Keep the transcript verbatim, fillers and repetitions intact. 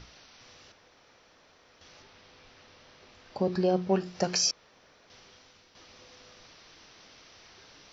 Кот Леопольд такси.